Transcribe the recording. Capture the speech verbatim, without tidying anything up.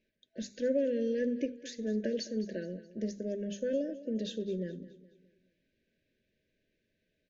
Es troba a l'Atlàntic occidental central: des de Veneçuela fins a Surinam.